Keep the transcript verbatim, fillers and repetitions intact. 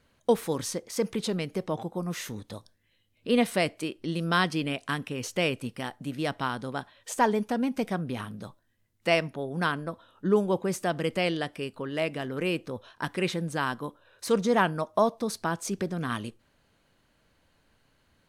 o forse semplicemente poco conosciuto. In effetti, l'immagine anche estetica di via Padova sta lentamente cambiando. Tempo un anno, lungo questa bretella che collega Loreto a Crescenzago, sorgeranno otto spazi pedonali.